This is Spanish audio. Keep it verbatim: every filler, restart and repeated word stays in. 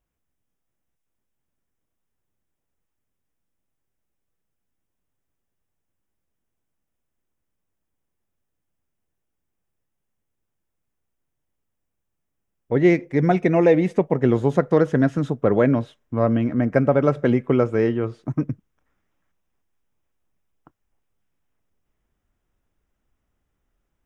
Oye, qué mal que no la he visto porque los dos actores se me hacen súper buenos. No, Me, me encanta ver las películas de ellos.